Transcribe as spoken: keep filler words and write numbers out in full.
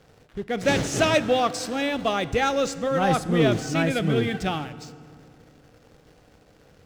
Here comes that sidewalk slam by Dallas Murdoch. Nice we have seen nice it a million move. times.